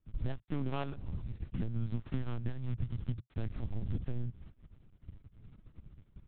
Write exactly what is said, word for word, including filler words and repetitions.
Vertéograle vient nous offrir un dernier petit tip avec son compétence.